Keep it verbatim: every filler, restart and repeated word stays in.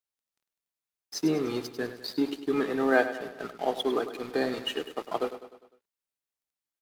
Siamese tend to seek human interaction and also like companionship from other